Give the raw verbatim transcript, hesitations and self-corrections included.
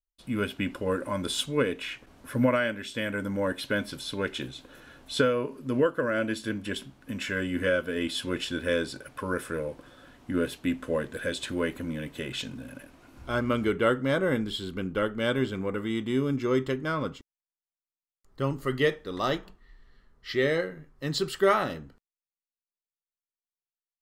U S B port on the switch, from what I understand, are the more expensive switches. So the workaround is to just ensure you have a switch that has a peripheral U S B port that has two-way communication in it. I'm Mungo Dark Matter, and this has been Dark Matters, and whatever you do, enjoy technology. Don't forget to like, share, and subscribe.